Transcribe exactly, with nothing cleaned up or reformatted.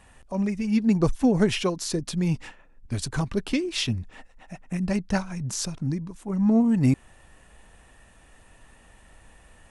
Only the evening before, Schultz said to me, "There's a complication," and I died suddenly before morning.